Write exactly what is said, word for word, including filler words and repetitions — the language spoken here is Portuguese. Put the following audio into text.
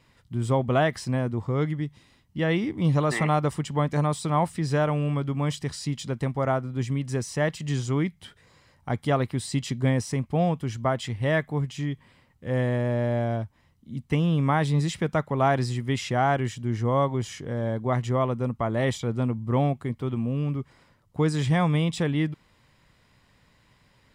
dos All Blacks, né, do rugby. E aí, em relacionado a futebol internacional, fizeram uma do Manchester City da temporada dois mil e dezessete dezoito, aquela que o City ganha cem pontos, bate recorde, é... e tem imagens espetaculares de vestiários dos jogos, é... Guardiola dando palestra, dando bronca em todo mundo, coisas realmente ali...